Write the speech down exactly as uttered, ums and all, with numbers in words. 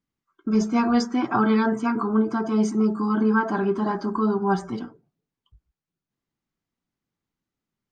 Besteak beste, Aurrerantzean Komunitatea izeneko orri bat argitaratuko dugu astero.